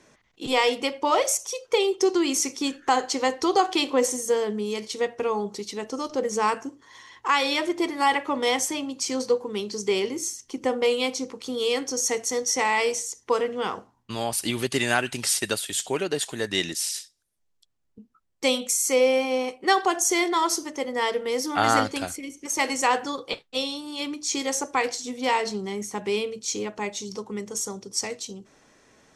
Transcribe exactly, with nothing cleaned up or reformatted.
E aí, depois que tem tudo isso, que tá, tiver tudo ok com esse exame, e ele estiver pronto e tiver tudo autorizado, aí a veterinária começa a emitir os documentos deles, que também é tipo quinhentos, setecentos reais por animal. Nossa, e o veterinário tem que ser da sua escolha ou da escolha deles? Tem que ser. Não, pode ser nosso veterinário mesmo, mas ele Ah, tem que tá. ser especializado em emitir essa parte de viagem, né? Em saber emitir a parte de documentação, tudo certinho.